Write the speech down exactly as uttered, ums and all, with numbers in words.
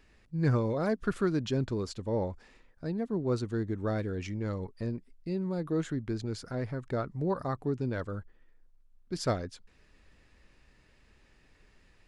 No, I prefer the gentlest of all. I never was a very good rider, as you know, and in my grocery business I have got more awkward than ever. Besides,